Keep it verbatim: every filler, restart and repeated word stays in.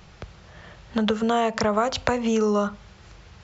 надувная кровать павилло